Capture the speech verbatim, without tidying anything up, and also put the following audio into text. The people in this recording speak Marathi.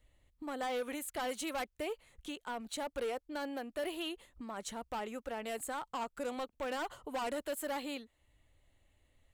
मला एवढीच काळजी वाटते की आमच्या प्रयत्नांनंतरही माझ्या पाळीव प्राण्याचा आक्रमकपणा वाढतच राहील.